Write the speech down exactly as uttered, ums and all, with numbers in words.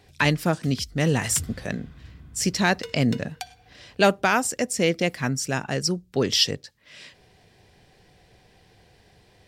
einfach nicht mehr leisten können. Zitat Ende. Laut Baas erzählt der Kanzler also Bullshit.